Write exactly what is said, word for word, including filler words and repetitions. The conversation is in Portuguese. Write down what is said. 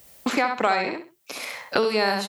Fui à praia. Aliás,